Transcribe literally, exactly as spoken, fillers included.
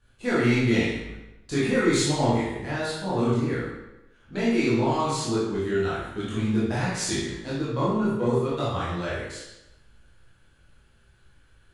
Carrying game. To carry small game, as followed here. Make a long slit with your knife between the back seam and the bone of both of the hind legs.